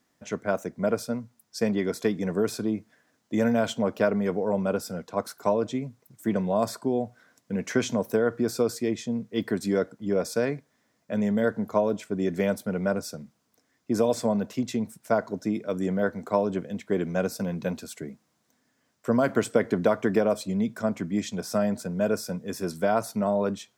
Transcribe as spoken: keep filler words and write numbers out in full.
Naturopathic Medicine, San Diego State University, the International Academy of Oral Medicine and Toxicology, Freedom Law School, the Nutritional Therapy Association, Acres U S A, and the American College for the Advancement of Medicine. He's also on the teaching faculty of the American College of Integrative Medicine and Dentistry. From my perspective, Doctor Getoff's unique contribution to science and medicine is his vast knowledge